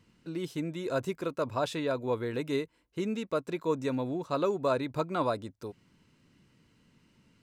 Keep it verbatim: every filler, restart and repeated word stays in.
ಲಿ ಹಿಂದಿ ಅಧಿಕೃತ ಭಾಷೆಯಾಗುವ ವೇಳೆಗೆ ಹಿಂದಿ ಪತ್ರಿಕೋದ್ಯಮವು ಹಲವು ಬಾರಿ ಭಗ್ನವಾಗಿತ್ತು.